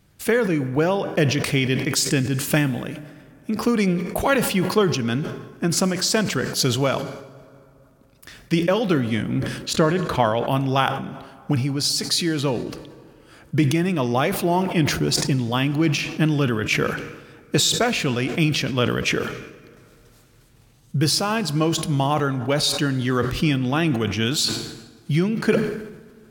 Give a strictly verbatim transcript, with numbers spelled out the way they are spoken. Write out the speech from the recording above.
fairly well-educated extended family, including quite a few clergymen and some eccentrics as well. The elder Jung started Carl on Latin when he was six years old, beginning a lifelong interest in language and literature, especially ancient literature. Besides most modern Western European languages, Jung could